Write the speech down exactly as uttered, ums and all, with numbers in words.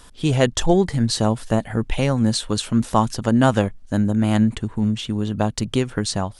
He had told himself that her paleness was from thoughts of another than the man to whom she was about to give herself.